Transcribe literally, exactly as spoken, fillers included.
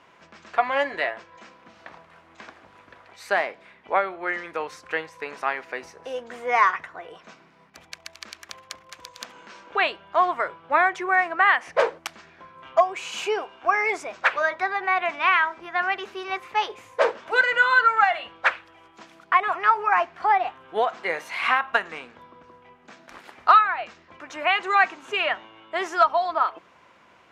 Come on then. Say, why are you wearing those strange things on your faces? Exactly. Wait, Oliver, why aren't you wearing a mask? Oh shoot, where is it? Well, it doesn't matter now. He's already seen his face. Put it on already! I don't know where I put it. What is happening? Alright, put your hands where I can see them. This is a hold-up.